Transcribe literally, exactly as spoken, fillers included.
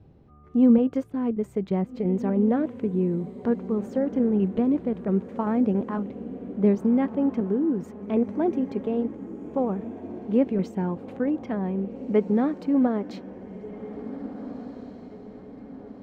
You may decide the suggestions are not for you, but will certainly benefit from finding out. There's nothing to lose and plenty to gain. four. Give yourself free time, but not too much.